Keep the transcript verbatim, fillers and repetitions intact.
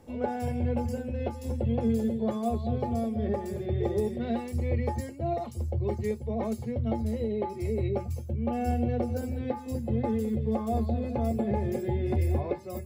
मैं निर्धन कुछ पास न मेरे, मैं निर्धन कुछ पास न मेरे, मैं निर्धन कुछ पास न मेरे।